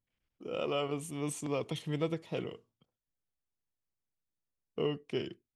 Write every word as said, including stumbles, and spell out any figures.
لا لا، بس بس لا، تخميناتك حلوة. اوكي.